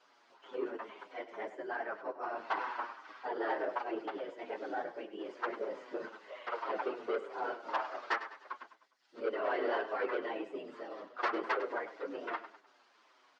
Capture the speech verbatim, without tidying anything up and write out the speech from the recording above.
It has a lot of uh, a lot of ideas. I have a lot of ideas for this. So I picked this up. You know, I love organizing, so this will work for me.